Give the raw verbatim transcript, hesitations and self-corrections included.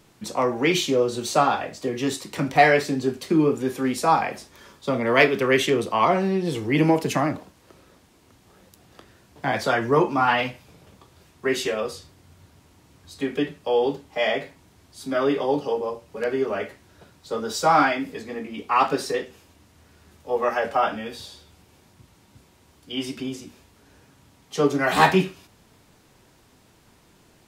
are ratios of sides. They're just comparisons of two of the three sides. So I'm going to write what the ratios are and just read them off the triangle. All right, so I wrote my ratios. Stupid, old, hag, smelly, old, hobo, whatever you like. So the sine is going to be opposite over hypotenuse. Easy peasy. Children are happy.